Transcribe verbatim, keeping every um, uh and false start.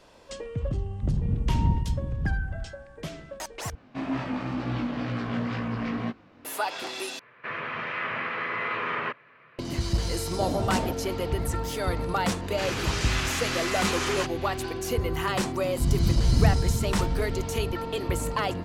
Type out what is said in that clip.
It's more on my agenda than securing my bag. Say I love the real, but watch pretending high res. Different rappers, same regurgitated endless I